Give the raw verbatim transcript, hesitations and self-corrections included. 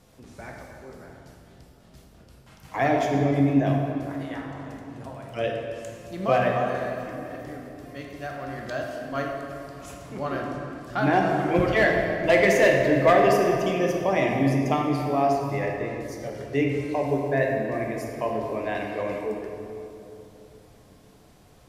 Backup quarterback. I actually don't even know. Yeah, no idea. But you might want to, if you're making that one of your bets, you might want to. Nah, you won't care. Like I said, regardless of the team that's playing, using Tommy's philosophy, I think it's a big public bet and going against the public on that and going over.